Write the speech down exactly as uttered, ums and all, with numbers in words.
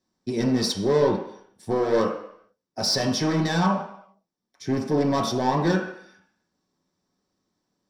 in this world for a century now, truthfully much longer.